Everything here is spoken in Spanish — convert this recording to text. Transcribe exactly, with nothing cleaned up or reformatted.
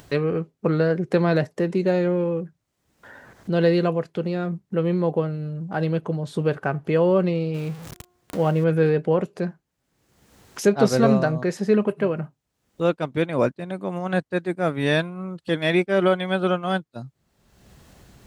eh, por la- el tema de la estética, yo no le di la oportunidad. Lo mismo con animes como Supercampeón y, o animes de deporte. Excepto Ah, Slam Dunk, pero ese sí lo encontré bueno. todo el campeón igual tiene como una estética bien genérica de los animes de los noventa.